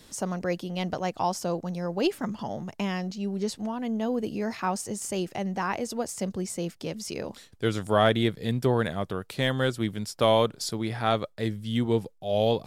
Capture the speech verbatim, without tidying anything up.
someone breaking in, but like also when you're away from home and you just want to know that your house is safe. And that is what SimpliSafe gives you. There's a variety of indoor and outdoor cameras we've installed, so we have a view of all